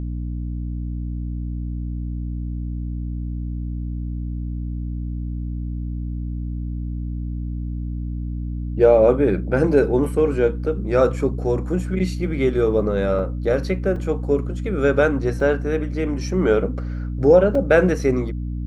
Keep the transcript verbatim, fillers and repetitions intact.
Ya abi ben de onu soracaktım. Ya çok korkunç bir iş gibi geliyor bana ya. Gerçekten çok korkunç gibi ve ben cesaret edebileceğimi düşünmüyorum. Bu arada ben de senin gibi